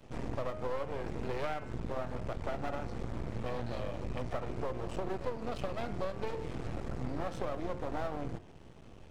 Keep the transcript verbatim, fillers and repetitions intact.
para poder desplegar todas nuestras cámaras en, eh, en territorio, sobre todo en una zona donde no se había tomado